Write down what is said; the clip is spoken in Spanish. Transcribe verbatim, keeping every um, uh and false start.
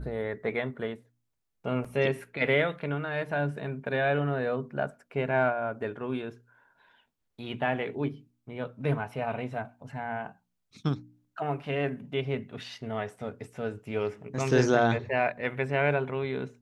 de, de gameplays. Sí. Entonces creo que en una de esas entré a ver uno de Outlast que era del Rubius. Y dale, uy, me dio demasiada risa. O sea, como que dije, uff, no, esto, esto es Dios. Esta es Entonces la, empecé a, empecé a ver al Rubius.